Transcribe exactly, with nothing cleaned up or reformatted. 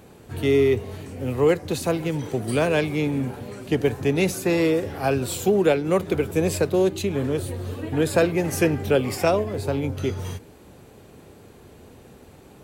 Que Roberto es alguien popular, alguien que pertenece al sur, al norte, pertenece a todo Chile, no es, no es alguien centralizado, es alguien que